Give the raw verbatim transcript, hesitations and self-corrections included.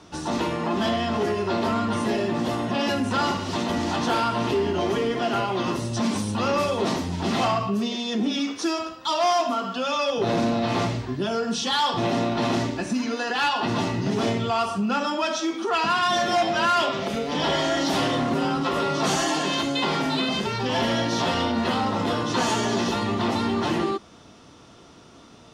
A man with a gun said, hands up. I tried to get away, but I was too slow. He caught me and he took all my dough. We heard him shout as he let out, you ain't lost none of what you cried about. You can't shake none of the trash. You can't shake none of the trash.